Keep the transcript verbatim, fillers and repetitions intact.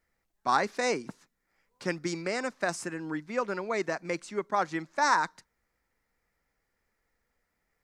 by faith, can be manifested and revealed in a way that makes you a prodigy. In fact,